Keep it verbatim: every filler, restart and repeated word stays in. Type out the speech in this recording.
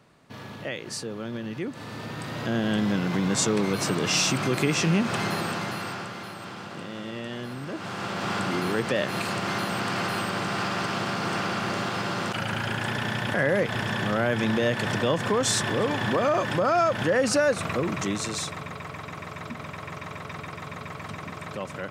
Okay, so what I'm going to do, I'm going to bring this over to the sheep location here. And be right back. Alright, arriving back at the golf course. Whoa, whoa, whoa, Jesus! Oh, Jesus. Golf cart.